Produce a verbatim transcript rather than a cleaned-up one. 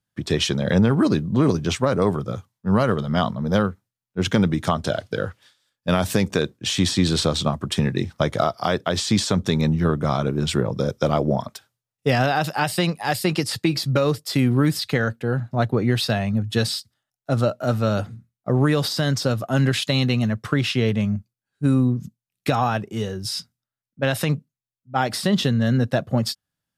Butation there. And they're really, literally just right over the, right over the mountain. I mean, there, there's going to be contact there. And I think that she sees this as an opportunity. Like I, I, I see something in your God of Israel that, that I want. Yeah. I, I think, I think it speaks both to Ruth's character, like what you're saying, of just, of a, of a, a real sense of understanding and appreciating who God is. But I think by extension then that that points